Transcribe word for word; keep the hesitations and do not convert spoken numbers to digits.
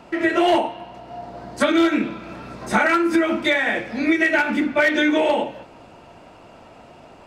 때도 저는 자랑스럽게 국민의당 깃발 들고